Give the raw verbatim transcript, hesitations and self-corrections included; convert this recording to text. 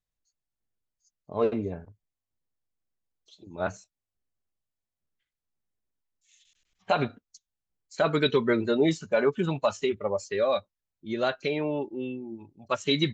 Olha, que massa. Sabe, sabe por que eu tô perguntando isso, cara? Eu fiz um passeio para Maceió e lá tem um, um, um passeio de